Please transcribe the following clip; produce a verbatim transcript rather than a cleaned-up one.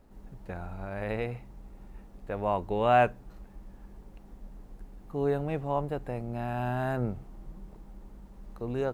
จะจะบอกกูว่ากูยังไม่พร้อมจะแต่งงานกูเลือก